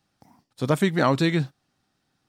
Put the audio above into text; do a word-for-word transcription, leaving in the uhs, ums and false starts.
Så der fik vi afdækket